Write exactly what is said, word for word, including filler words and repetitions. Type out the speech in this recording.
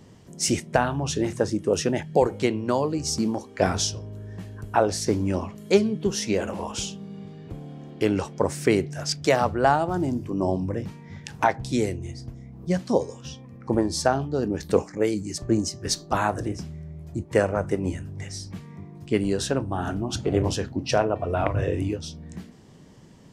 Si estamos en esta situación es porque no le hicimos caso al Señor en tus siervos, en los profetas que hablaban en tu nombre, a quienes y a todos, comenzando de nuestros reyes, príncipes, padres y terratenientes. Queridos hermanos, queremos escuchar la palabra de Dios